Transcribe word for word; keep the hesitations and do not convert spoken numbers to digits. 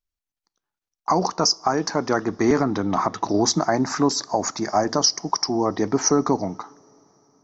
Auch das Alter der Gebärenden hat großen Einfluss auf die Altersstruktur der Bevölkerung.